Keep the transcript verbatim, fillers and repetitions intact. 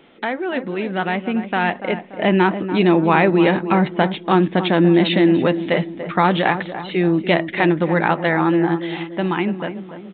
I really believe that. I think that it's, and that's, you know, why we are such on such a mission with this project to get kind of the word out there on the, the mindset